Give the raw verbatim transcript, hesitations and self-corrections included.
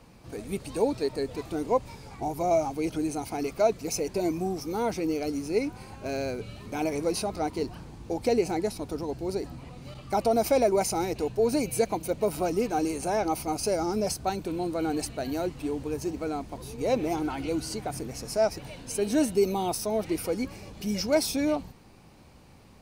Lui puis d'autres, tout un groupe, on va envoyer tous les enfants à l'école. Puis là, ça a été un mouvement généralisé euh, dans la Révolution tranquille, auquel les Anglais sont toujours opposés. Quand on a fait la loi cent un, ils étaient opposés. Ils disaient qu'on ne pouvait pas voler dans les airs en français. En Espagne, tout le monde vole en espagnol, puis au Brésil, ils volent en portugais, mais en anglais aussi, quand c'est nécessaire. C'était juste des mensonges, des folies. Puis ils jouaient sur